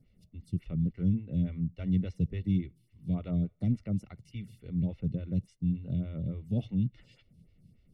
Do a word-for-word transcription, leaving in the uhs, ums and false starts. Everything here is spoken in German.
zu vermitteln. Ähm, Daniela Sabelli war da ganz, ganz aktiv im Laufe der letzten äh, Wochen.